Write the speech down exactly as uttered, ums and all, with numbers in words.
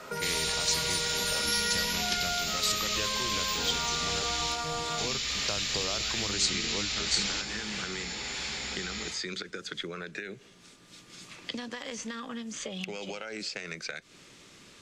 e a seguir con que tanto el gasto cardíaco y la tensión pulmonar, por tanto dar como recibir golpes. You know, it seems like that's what you want to do. No, that is not what I'm saying. Well, what are you saying exactly?